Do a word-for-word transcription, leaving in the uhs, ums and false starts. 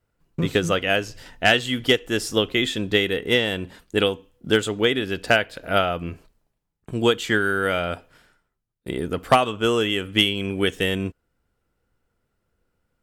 Because like as as you get this location data in, it'll there's a way to detect um, what your uh, the probability of being within